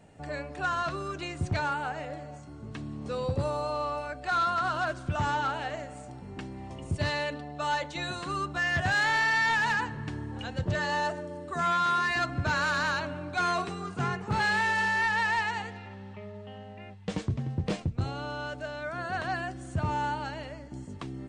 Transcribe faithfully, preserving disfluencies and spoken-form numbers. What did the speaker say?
Can cloudy skies, the war god flies, sent by Jupiter, and the death cry of man goes unheard. Mother Earth sighs,